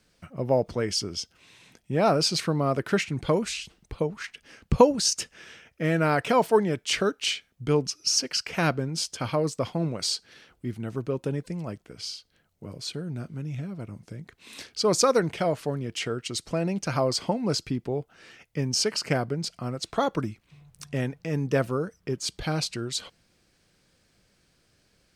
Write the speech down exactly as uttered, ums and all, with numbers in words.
of all places. Yeah, this is from uh, the Christian Post. Post. Post. And uh, California church builds six cabins to house the homeless. We've never built anything like this. Well, sir, not many have, I don't think. So a Southern California church is planning to house homeless people in six cabins on its property, an endeavor its pastors